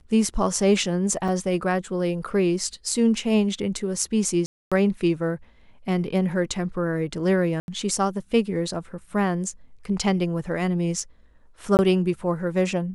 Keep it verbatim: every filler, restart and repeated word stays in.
These pulsations, as they gradually increased, soon changed into a species of brain fever, and in her temporary delirium she saw the figures of her friends, contending with her enemies, floating before her vision.